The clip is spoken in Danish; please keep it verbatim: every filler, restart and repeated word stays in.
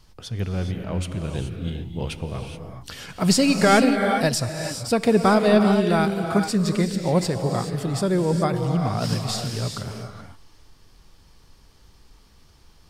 Og så kan det være, at vi afspiller den i vores program. Og hvis ikke I gør det, altså, så kan det bare være, at vi lader kunstig intelligens overtage programmet, fordi så er det jo åbenbart lige meget, hvad vi siger og gør.